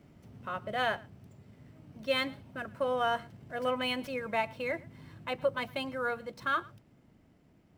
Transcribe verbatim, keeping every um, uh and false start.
pop it up. Again, I'm going to pull uh, our little man's ear back here. I put my finger over the top,